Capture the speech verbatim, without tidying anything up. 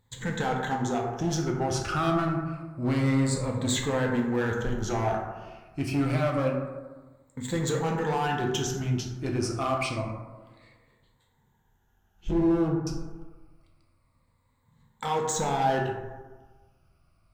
printout comes up. These are the most common ways of describing where things are. If you have a, if things are underlined, it just means it is optional. Here, outside,